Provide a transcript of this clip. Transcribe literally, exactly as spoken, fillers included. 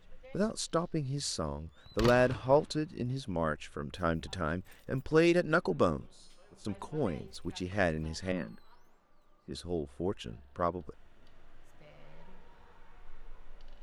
Without stopping his song, the lad halted in his march from time to time and played at knucklebones with some coins which he had in his hand. His whole fortune, probably.